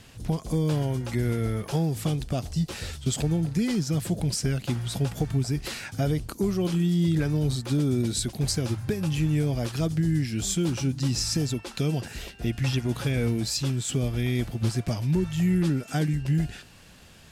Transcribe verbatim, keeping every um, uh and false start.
.org euh, en fin de partie. Ce seront donc des infos-concerts qui vous seront proposés avec aujourd'hui l'annonce de ce concert de Ben Junior à Grabuge ce jeudi seize octobre, et puis j'évoquerai aussi une soirée proposée par Module à l'Ubu